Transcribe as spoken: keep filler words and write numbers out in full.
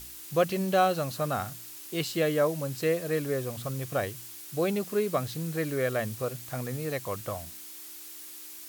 बठिन्डा जंक्शना एसियायाव मोनसे रेलवे जंक्शननिफ्राय बयनिख्रुइ बांसिन रेलवे लाइनफोर थांनायनि रेकर्ड दं।